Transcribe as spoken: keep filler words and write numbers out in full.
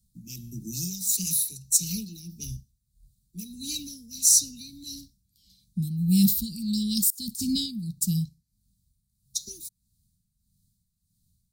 Manoia faafetai lava. Manoia lo wasolina. Manoia fo'i lo astotina ruta.